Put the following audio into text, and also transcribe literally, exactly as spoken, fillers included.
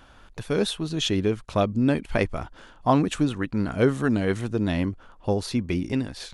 The first was a sheet of club notepaper, on which was written over and over the name Halsey B. Innes.